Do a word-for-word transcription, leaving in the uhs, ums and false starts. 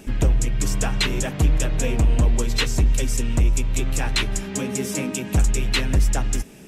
Don't make it stop it. I keep that blade on my waist just in case a nigga get cocky. When his hand get cocked, they yelling stop it.